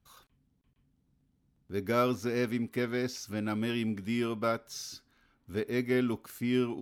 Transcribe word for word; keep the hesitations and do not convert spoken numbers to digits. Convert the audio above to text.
וגר זאב עם כבש, ונמר עם גדיר בץ, ועגל וכפיר